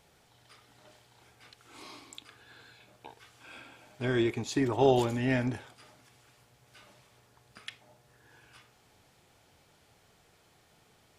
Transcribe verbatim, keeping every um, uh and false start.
There you can see the hole in the end.